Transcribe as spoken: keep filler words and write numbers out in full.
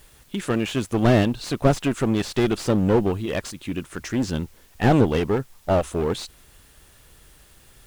He furnishes the land, sequestered from the estate of some noble he executed for treason, and the labor, all forced,